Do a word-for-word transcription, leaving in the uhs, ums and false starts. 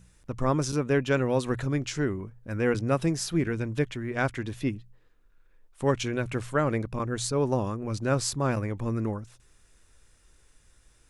The promises of their generals were coming true, and there is nothing sweeter than victory after defeat. Fortune, after frowning upon her so long, was now smiling upon the North.